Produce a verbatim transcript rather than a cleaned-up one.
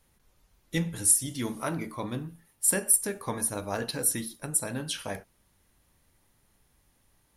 Im Präsidium angekommen, setzte Kommissar Walter sich an seinen Schreibtisch.